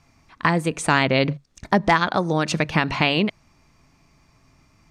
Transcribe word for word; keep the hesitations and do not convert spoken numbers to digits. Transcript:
as excited about a launch of a campaign